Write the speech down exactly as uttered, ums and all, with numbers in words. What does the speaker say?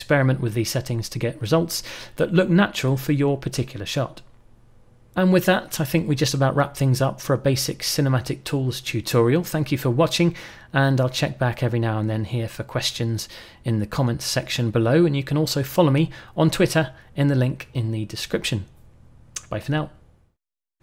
Experiment with these settings to get results that look natural for your particular shot. And with that, I think we just about wrap things up for a basic cinematic tools tutorial. Thank you for watching, and I'll check back every now and then here for questions in the comments section below, and you can also follow me on Twitter in the link in the description. Bye for now.